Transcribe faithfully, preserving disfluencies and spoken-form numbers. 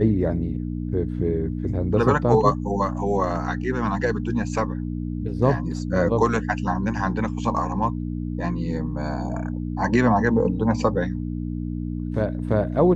اي يعني في في في خلي الهندسه بالك، هو بتاعته. هو هو عجيبه من عجائب الدنيا السبع. يعني بالظبط س- آه، بالظبط. كل الحاجات اللي عندنا عندنا خصوصا الاهرامات، يعني ما- عجيبه من عجائب الدنيا السبع يعني. ف- فاول